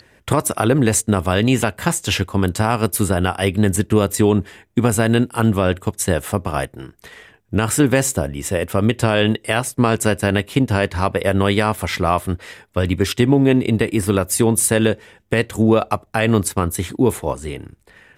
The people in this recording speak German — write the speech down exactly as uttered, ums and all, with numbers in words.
Trotz allem lässt Nawalny sarkastische Kommentare zu seiner eigenen Situation über seinen Anwalt Kopzew verbreiten. Nach Silvester ließ er etwa mitteilen, erstmals seit seiner Kindheit habe er Neujahr verschlafen, weil die Bestimmungen in der Isolationszelle Bettruhe ab einundzwanzig Uhr vorsehen.